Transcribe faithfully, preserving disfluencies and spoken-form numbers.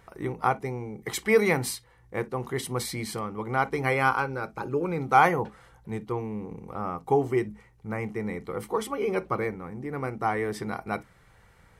yung ating experience etong Christmas season. Huwag nating hayaan na talunin tayo nitong uh, COVID nineteen na ito. Of course, mag-ingat pa rin. No? Hindi naman tayo sina- nat-